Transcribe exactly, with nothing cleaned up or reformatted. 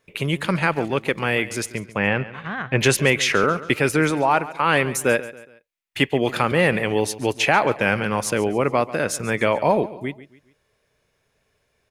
can you come have a look at my existing plan and just make sure? Because there's a lot of times that people will come in and we'll we'll chat with them and I'll say, well, what about this? And they go, oh, we